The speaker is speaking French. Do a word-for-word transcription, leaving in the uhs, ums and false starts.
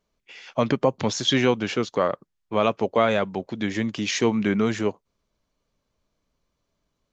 On ne peut pas penser ce genre de choses, quoi. Voilà pourquoi il y a beaucoup de jeunes qui chôment de nos jours.